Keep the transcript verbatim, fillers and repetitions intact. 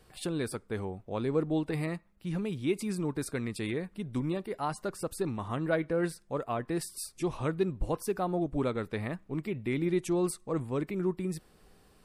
Action ले सकते हो। ओलिवर बोलते हैं कि हमें ये चीज नोटिस करनी चाहिए कि दुनिया के आज तक सबसे महान राइटर्स और आर्टिस्ट्स जो हर दिन बहुत से कामों को पूरा करते हैं, उनकी डेली रिचुअल्स और वर्किंग रूटीन्स